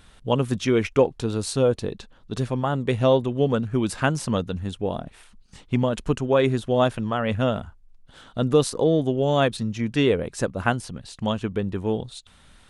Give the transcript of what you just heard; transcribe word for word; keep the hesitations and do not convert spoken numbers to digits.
One of the Jewish doctors asserted that if a man beheld a woman who was handsomer than his wife, he might put away his wife and marry her, and thus all the wives in Judea except the handsomest might have been divorced.